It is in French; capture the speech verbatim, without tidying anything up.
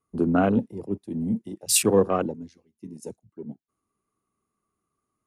de mâles est retenu et assurera la majorité des accouplements.